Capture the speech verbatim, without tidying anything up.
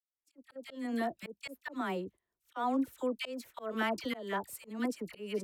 ചിത്രത്തിൽ നിന്ന് വ്യത്യസ്തമായി ഫൗണ്ട് ഫൂട്ടേജ് ഫോർമാറ്റിലല്ല സിനിമ ചിത്രീകരിച്ചത്.